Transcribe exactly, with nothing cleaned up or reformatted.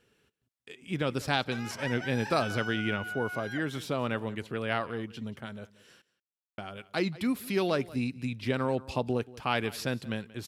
you know, this happens, and it, and it does every, you know, four or five years or so, and everyone gets really outraged and then kind of about it. I do feel like the the general public tide of sentiment is